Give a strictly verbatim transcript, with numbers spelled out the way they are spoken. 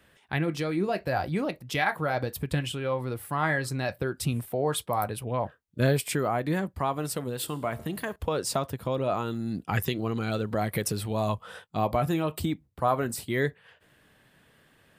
I know, Joe, you like that. You like the Jackrabbits potentially over the Friars in that thirteen four spot as well. That is true. I do have Providence over this one, but I think I've put South Dakota on, I think, one of my other brackets as well. Uh, but I think I'll keep Providence here.